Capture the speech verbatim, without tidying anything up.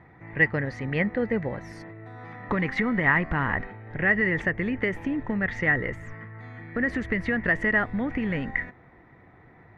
reconocimiento de voz, conexión de iPad, radio del satélite sin comerciales, una suspensión trasera Multilink,